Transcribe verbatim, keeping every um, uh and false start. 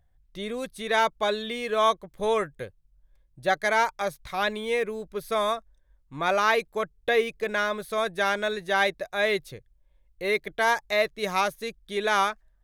तिरुचिरापल्ली रॉकफोर्ट, जकरा स्थानीय रूपसँ मलाइकोट्टइक नामसँ जानल जाइत अछि, एक टा ऐतिहासिक किला